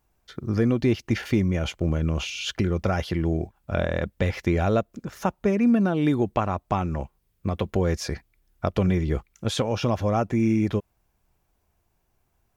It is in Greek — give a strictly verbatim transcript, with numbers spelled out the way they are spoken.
Δεν είναι ότι έχει τη φήμη, ας πούμε, ενός σκληροτράχυλου ε, παίχτη, αλλά θα περίμενα λίγο παραπάνω, να το πω έτσι, από τον ίδιο. Σε, όσον αφορά τη, το